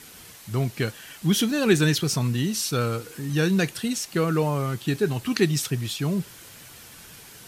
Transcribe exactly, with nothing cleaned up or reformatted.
Donc, vous vous souvenez, dans les années soixante-dix, euh, il y a une actrice qui, qui était dans toutes les distributions.